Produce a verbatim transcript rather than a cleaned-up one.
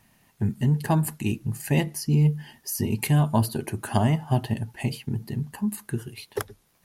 Im Endkampf gegen Fatih Seker aus der Türkei hatte er Pech mit dem Kampfgericht.